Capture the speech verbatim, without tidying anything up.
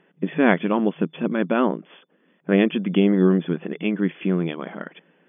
In fact, it almost upset my balance, and I entered the gaming rooms with an angry feeling at my heart.